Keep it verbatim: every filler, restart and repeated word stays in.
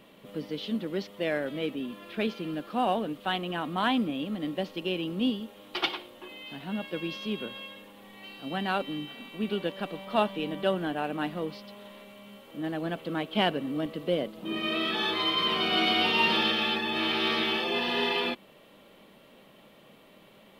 position to risk their maybe tracing the call and finding out my name and investigating me, I hung up the receiver. I went out and wheedled a cup of coffee and a donut out of my host. And then I went up to my cabin and went to bed.